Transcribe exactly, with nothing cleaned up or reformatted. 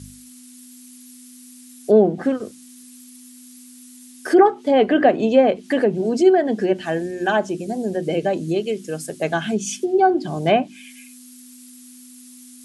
어 그 그렇대. 그러니까 이게 그러니까 요즘에는 그게 달라지긴 했는데 내가 이 얘기를 들었을 때가 한 십 년 전에